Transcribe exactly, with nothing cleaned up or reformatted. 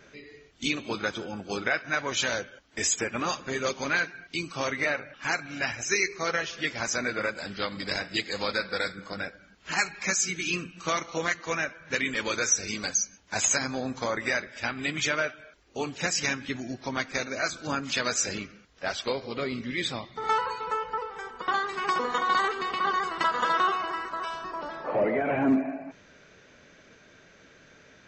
این قدرت و اون قدرت نباشد، استغنا پیدا کند. این کارگر هر لحظه کارش یک حسنه دارد انجام میدهد، یک عبادت دارد میکند. هر کسی به این کار کمک کند در این عبادت سهیم است. از سهم اون کارگر کم نمی شود. اون کسی هم که به او کمک کرده از او هم می شود سهیم. دستگاه خدا اینجوری ها. کارگر هم